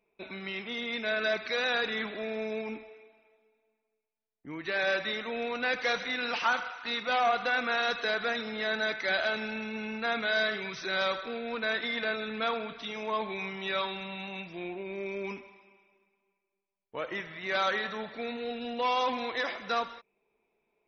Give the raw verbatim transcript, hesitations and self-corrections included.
المؤمنين لكارهون يجادلونك في الحق بعدما تبين كأنما يساقون إلى الموت وهم ينظرون وإذ يعدكم الله إحدى